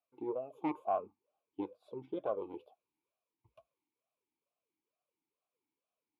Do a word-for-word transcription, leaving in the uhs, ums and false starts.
Fortfahren. Jetzt zum Späterbericht.